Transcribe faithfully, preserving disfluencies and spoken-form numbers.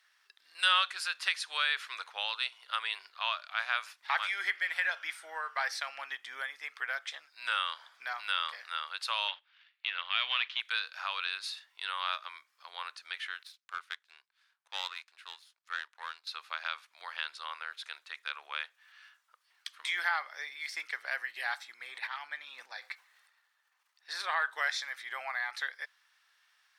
No, because it takes away from the quality. I mean, I have... Have my, you been hit up before by someone to do anything production? No. No? No, okay. no. It's all, you know, I want to keep it how it is. You know, I, I'm, I want it to make sure it's perfect, and quality control is very important. So if I have more hands on there, it's going to take that away. From, do you have, you think of every gaff you made, how many, like... This is a hard question if you don't want to answer it.